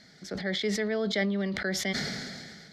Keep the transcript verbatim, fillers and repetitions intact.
with her. She's a real genuine person.